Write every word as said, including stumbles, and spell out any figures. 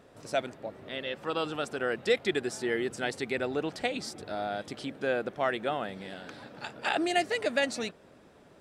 the seventh book. And it, for those of us that are addicted to the series, it's nice to get a little taste uh, to keep the, the party going. Yeah. I, I mean, I think eventually